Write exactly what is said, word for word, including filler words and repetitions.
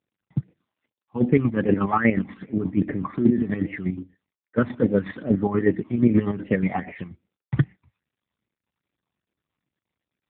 Hoping that an alliance would be concluded eventually, Gustavus avoided any military action.